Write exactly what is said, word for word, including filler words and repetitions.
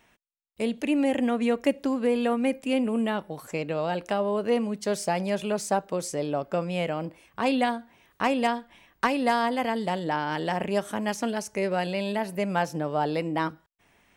El primer novio que tuve lo metí en un agujero. Al cabo de muchos años los sapos se lo comieron. ¡Ayla! ¡Ayla! ¡Ayla! ¡La, la, la, la! Las riojanas son las que valen, las demás no valen nada.